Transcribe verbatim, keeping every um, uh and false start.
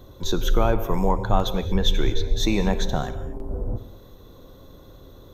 Subscribe for more cosmic mysteries. See you next time.